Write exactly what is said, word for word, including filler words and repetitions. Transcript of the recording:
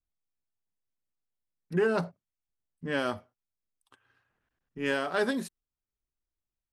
Yeah, yeah, yeah. I think